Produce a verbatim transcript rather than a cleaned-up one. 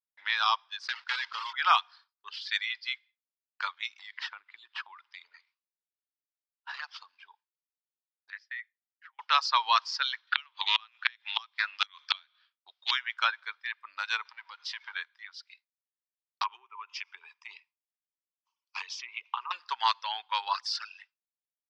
में आप जैसे करे करोगे ना तो श्री जी कभी एक क्षण के लिए छोड़ती नहीं। अरे आप समझो, जैसे छोटा सा वात्सल्य कण भगवान का एक माँ के अंदर होता है, वो कोई भी कार्य करती है पर नजर अपने बच्चे पे रहती है, उसकी अबोध बच्चे पे रहती है। ऐसे ही अनंत माताओं का वात्सल्य